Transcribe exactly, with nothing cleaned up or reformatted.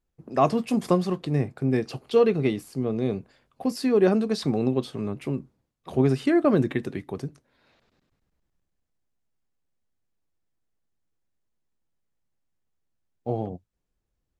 나도 좀 부담스럽긴 해. 근데 적절히 그게 있으면은 코스 요리 한두 개씩 먹는 것처럼 좀 거기서 희열감을 느낄 때도 있거든. 어.